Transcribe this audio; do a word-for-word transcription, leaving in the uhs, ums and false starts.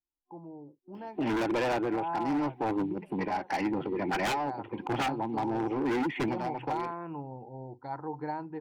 como una... En las veredas de los caminos, pues se hubiera caído, se hubiera mareado, cualquier cosa, vamos, y si no damos o, o carros grandes